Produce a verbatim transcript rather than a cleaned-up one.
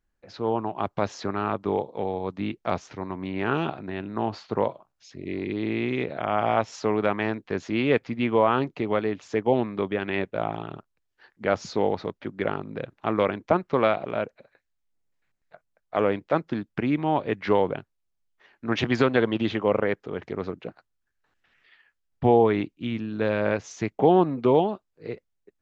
Sono appassionato oh, di astronomia. Nel nostro, sì, assolutamente sì. E ti dico anche qual è il secondo pianeta gassoso più grande. Allora, intanto, la- la- allora, intanto il primo è Giove. Non c'è bisogno che mi dici corretto perché lo so già. Poi il eh, secondo è,